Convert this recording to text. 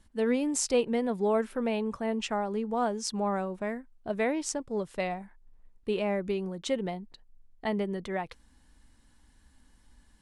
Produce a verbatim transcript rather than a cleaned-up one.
The reinstatement of Lord Fermain Clancharlie was, moreover, a very simple affair, the heir being legitimate, and in the direct